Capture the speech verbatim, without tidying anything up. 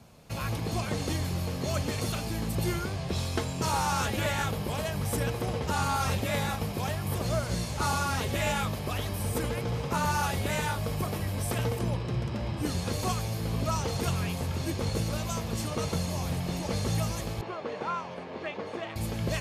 I can find you, oh yeah, something to do. I am, I am resentful. I am, I am so hurt. I am, I am so sick. I am fucking resentful. You have fucked a lot of guys. You can clever, but you're not the boy. Fuck the guy, very house, fake sex.